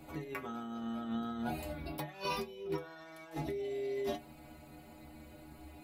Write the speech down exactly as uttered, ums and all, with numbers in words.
Fatima. Happy birthday.